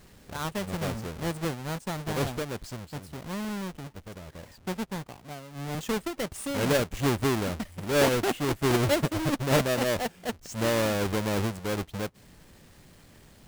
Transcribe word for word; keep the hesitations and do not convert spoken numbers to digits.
打翻出嚟，我永遠參加。我覺得入先唔先。哦，得得得。不過講講，唔係 chauffer 入先。係啦 ，chauffer 啦，là chauffer. non non non. Sinon, euh, j'en mange du beurre de pinot.